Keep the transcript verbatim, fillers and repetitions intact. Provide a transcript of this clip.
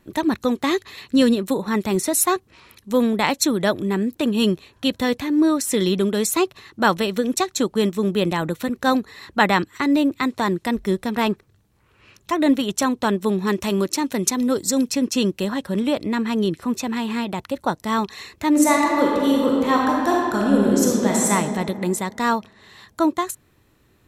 các mặt công tác, nhiều nhiệm vụ hoàn thành xuất sắc. Vùng đã chủ động nắm tình hình, kịp thời tham mưu xử lý đúng đối sách, bảo vệ vững chắc chủ quyền vùng biển đảo được phân công, bảo đảm an ninh an toàn căn cứ Cam Ranh. Các đơn vị trong toàn vùng hoàn thành một trăm phần trăm nội dung chương trình kế hoạch huấn luyện năm hai không hai hai đạt kết quả cao, tham gia các hội thi, hội thao các cấp có nhiều nội dung đoạt giải và được đánh giá cao. Công tác